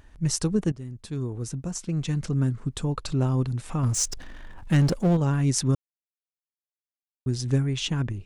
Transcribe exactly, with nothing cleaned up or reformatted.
Mister Witherdale, too, was a bustling gentleman who talked loud and fast, and all eyes were was very shabby.